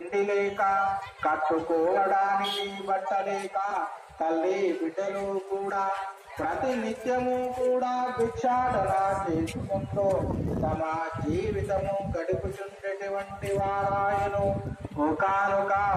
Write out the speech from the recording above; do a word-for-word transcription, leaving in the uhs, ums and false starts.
తిండి లేక కట్టుకోవడానికి బట్టలేక తల్లి బిడ్డలు కూడా ప్రతి నిత్యము కూడా భిక్షాటన చేసుకుంటూ తమ జీవితము గడుపుచుండేటువంటి వారాయను. ఒకనొక